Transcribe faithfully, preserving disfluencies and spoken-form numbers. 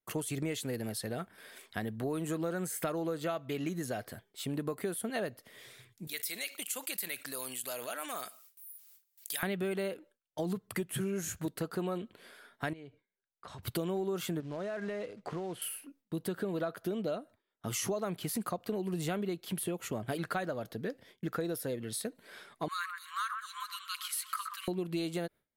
Kroos yirmi yaşındaydı mesela. Yani bu oyuncuların star olacağı belliydi zaten. Şimdi bakıyorsun, evet yetenekli, çok yetenekli oyuncular var ama yani böyle alıp götürür bu takımın hani kaptanı olur. Şimdi Neuer'le Kroos bu takımı bıraktığında ha şu adam kesin kaptan olur diyeceğim bile kimse yok şu an. Ha İlkay da var tabii. İlkay'ı da sayabilirsin. Ama hani bunlar olmadığında kesin kaptan olur diyeceğim